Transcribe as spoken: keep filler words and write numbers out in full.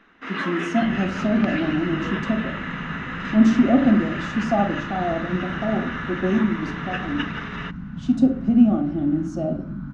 Kitchen sent her servant woman, and she took it. When she opened it, she saw the child, and behold, the baby was crying. She took pity on him and said,